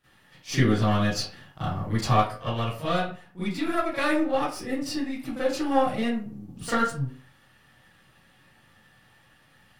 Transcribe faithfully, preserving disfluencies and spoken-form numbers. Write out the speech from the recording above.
She was on it. Uh, we talk a lot of fun. We do have a guy who walks into the convention hall and starts